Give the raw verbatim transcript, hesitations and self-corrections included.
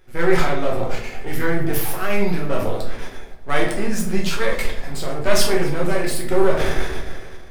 very high level, a very defined level, right, is the trick. And so the best way to know that is to go to